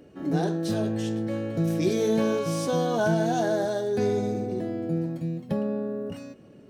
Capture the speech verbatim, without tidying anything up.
Not touched, feels so highly.